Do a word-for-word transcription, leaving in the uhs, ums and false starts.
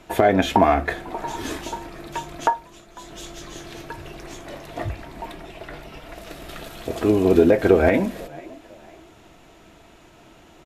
Fijne smaak. Dat roeren we er lekker doorheen.